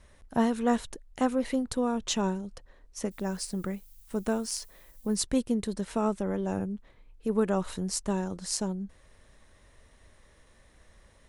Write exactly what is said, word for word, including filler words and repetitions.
"I have left everything to our child," said Glastonbury, for thus, when speaking to the father alone, he would often style the son.